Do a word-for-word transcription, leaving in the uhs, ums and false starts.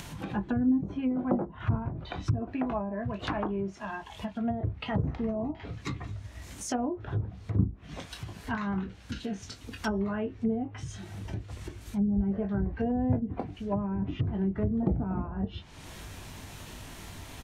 a thermos here with hot soapy water, which I use uh, peppermint castile soap. Um, just a light mix, and then I give her a good wash and a good massage.